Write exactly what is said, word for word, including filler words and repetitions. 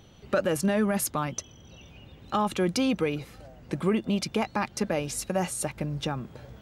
But there's no respite. After a debrief, the group need to get back to base for their second jump.